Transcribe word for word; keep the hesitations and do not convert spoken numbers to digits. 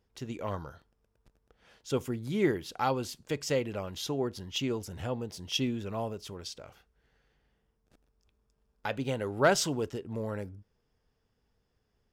to the armor. So for years, I was fixated on swords and shields and helmets and shoes and all that sort of stuff. I began to wrestle with it more in a